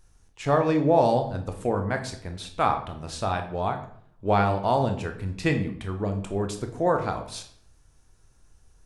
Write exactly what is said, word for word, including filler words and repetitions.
Charlie Wall and the four Mexicans stopped on the sidewalk, while Ollinger continued to run towards the courthouse.